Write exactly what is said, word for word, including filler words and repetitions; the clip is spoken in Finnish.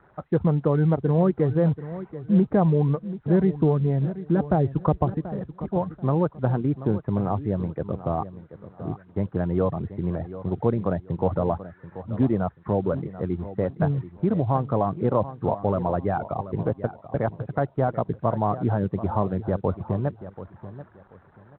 jos mä nyt olen ymmärtänyt oikein sen, mikä mun verisuonien läpäisykapasiteetti on. Mä luulen, että tähän liittyy nyt sellainen asia, minkä tota, yksi jenkkiläinen journalisti nimeä niin Kodinkonektin kohdalla good enough problem, eli siis se, että mm. hirmu hankala on erottua olemalla jääkaappi. Niin, että periaatteessa kaikki jääkaapit varmaan ihan jotenkin halvempia pois.